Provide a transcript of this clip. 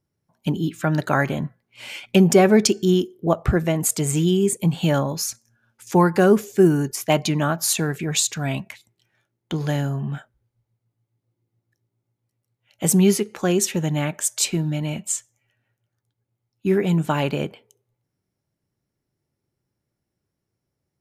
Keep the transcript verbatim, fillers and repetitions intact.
and eat from the garden. Endeavor to eat what prevents disease and heals. Forgo foods that do not serve your strength. Bloom. As music plays for the next two minutes, you're invited